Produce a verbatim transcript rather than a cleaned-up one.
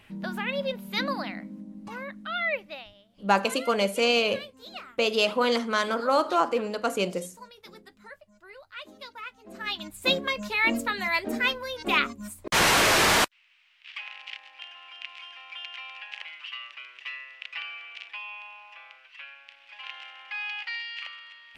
Those aren't even similar. Or are they? Va que si con ese pellejo en las manos roto atendiendo pacientes. And save my parents from their untimely deaths.